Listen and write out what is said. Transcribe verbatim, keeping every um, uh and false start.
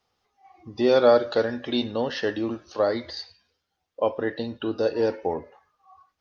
There are currently no scheduled flights operating to the airport.